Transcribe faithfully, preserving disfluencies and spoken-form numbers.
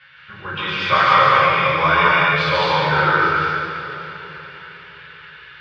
Where Jesus talks about